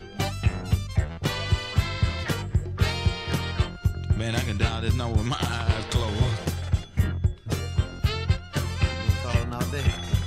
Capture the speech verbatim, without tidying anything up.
Man, I can dial this number with my eyes closed. Calling all day.